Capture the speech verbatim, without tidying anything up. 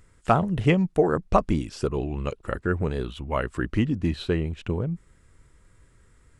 "Found him for a puppy," said old Nutcracker when his wife repeated these sayings to him.